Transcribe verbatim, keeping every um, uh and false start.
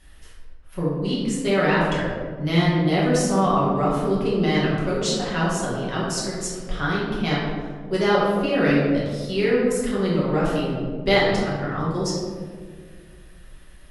For weeks thereafter, Nan never saw a rough-looking man approach the house on the outskirts of Pine Camp without fearing that here was coming a ruffian bent on her uncle's